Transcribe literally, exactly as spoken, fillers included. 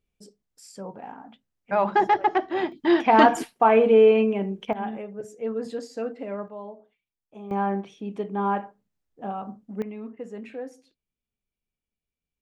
so bad. It oh, like cats fighting and cat. It was it was just so terrible, and he did not um, renew his interest